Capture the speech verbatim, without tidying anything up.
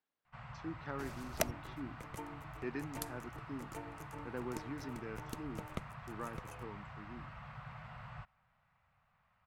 Two caribous in a queue. They didn't have a clue that I was using their flu to write a poem for you.